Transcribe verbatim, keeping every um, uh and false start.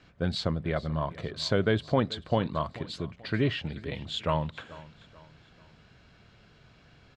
than some of the other markets. So those point-to-point markets that are traditionally being strong